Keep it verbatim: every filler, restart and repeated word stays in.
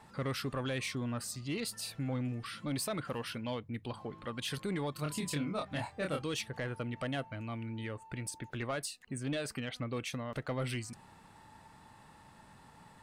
Хороший управляющий у нас есть, мой муж. Ну, не самый хороший, но неплохой. Правда, черты у него отвратительные. Но э, это дочь какая-то там непонятная, нам на нее, в принципе, плевать. Извиняюсь, конечно, дочь, но такова жизнь.